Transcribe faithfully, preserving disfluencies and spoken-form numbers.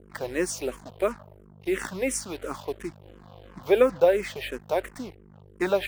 כנס לחופה, הכניסו את אחותי, ולא די ששתקתי, אלא